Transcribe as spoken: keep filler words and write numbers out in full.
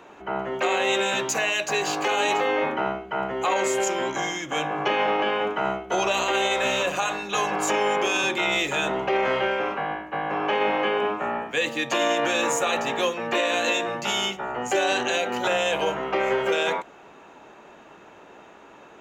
Eine Tätigkeit auszuüben oder eine Handlung zu begehen, welche die Beseitigung der in dieser Erklärung